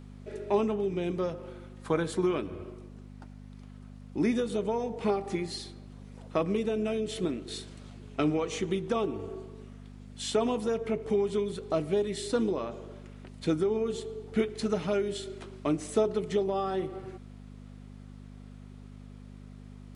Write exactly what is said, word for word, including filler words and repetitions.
Honourable Member Forrest Lewin. Leaders of all parties have made announcements on what should be done. Some of their proposals are very similar to those put to the House on third of July